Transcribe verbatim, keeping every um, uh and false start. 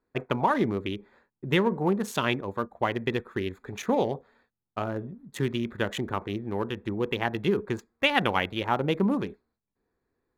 like the Mario movie, they were going to sign over quite a bit of creative control uh, to the production company in order to do what they had to do because they had no idea how to make a movie.